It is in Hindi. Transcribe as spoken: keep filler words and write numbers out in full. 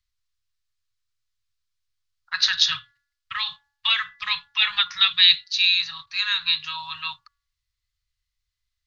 अच्छा अच्छा। प्रॉपर प्रॉपर मतलब एक चीज होती है ना कि जो लोग